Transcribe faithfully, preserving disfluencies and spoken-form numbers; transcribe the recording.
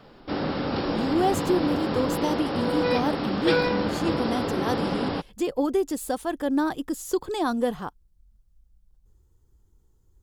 US च मेरी दोस्तै दी ईवी कार इन्नी खमोशी कन्नै चला दी ही जे ओह्दे च सफर करना इक सुखने आंह्गर हा।